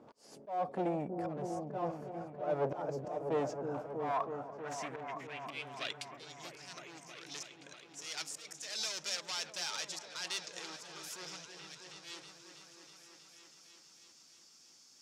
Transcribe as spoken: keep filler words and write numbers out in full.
sparkly kind of stuff, whatever that stuff is, art, especially when you're playing games like. See, I've fixed it a little bit right there. I just added it was